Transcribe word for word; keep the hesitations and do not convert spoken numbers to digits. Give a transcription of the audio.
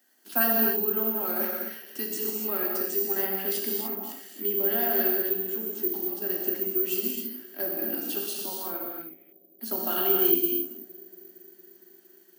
Fans de Roland euh, te, diront, euh, te diront la même chose que moi. Mais voilà, euh, de nos jours, on fait confiance à la technologie, euh, bien sûr sans, euh, sans parler des,